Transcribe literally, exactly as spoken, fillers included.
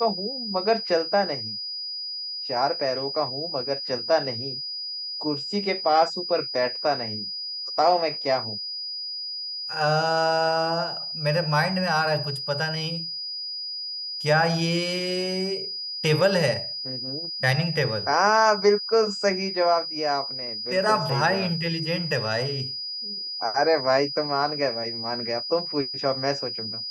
का हूं मगर चलता नहीं, चार पैरों का हूं मगर चलता नहीं, कुर्सी के पास ऊपर बैठता नहीं, बताओ मैं क्या हूं। आ, मेरे माइंड में आ रहा है कुछ, पता नहीं क्या ये टेबल है। हम्म। Dining table. हाँ बिल्कुल सही जवाब दिया आपने, तेरा बिल्कुल सही भाई जवाब दिया। इंटेलिजेंट है भाई। अरे भाई तो मान गए भाई, मान गए। अब तुम पूछो, अब मैं सोचूंगा।